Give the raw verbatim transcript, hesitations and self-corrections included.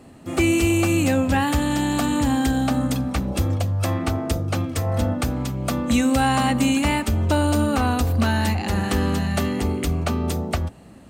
Be around. You are the apple of my eye.